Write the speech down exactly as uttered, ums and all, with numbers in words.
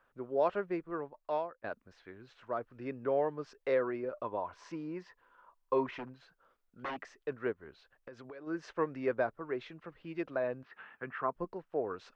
The water vapor of our atmosphere is derived from the enormous area of our seas, oceans, lakes, and rivers, as well as from the evaporation from heated lands and tropical forests